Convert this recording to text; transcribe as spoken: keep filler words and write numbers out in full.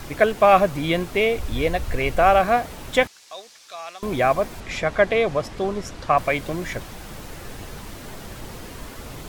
विकल्पाः दीयन्ते येन क्रेतारः चेक् औट् कालं यावत् शकटे वस्तूनि स्थापयितुं शक्नुवन्ति।